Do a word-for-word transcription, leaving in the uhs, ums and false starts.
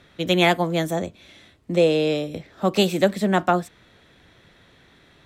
Y tenía la confianza de, de ok, si tengo que hacer una pausa.